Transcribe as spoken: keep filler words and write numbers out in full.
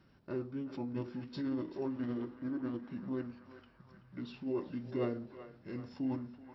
I think from the future, all the you know the equipment, the sword, the gun, and phone,